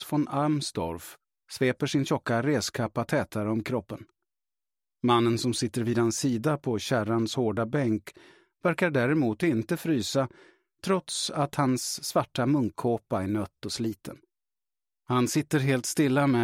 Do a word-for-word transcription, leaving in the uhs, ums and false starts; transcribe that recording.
von Armstorff sveper sin tjocka reskappa tätare om kroppen. Mannen som sitter vid hans sida på kärrans hårda bänk verkar däremot inte frysa, trots att hans svarta munkkåpa är nött och sliten. Han sitter helt stilla med